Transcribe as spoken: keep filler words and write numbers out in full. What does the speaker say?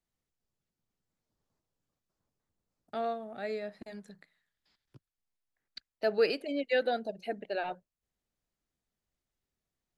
اه ايوه فهمتك. طب وايه تاني رياضة انت بتحب تلعب؟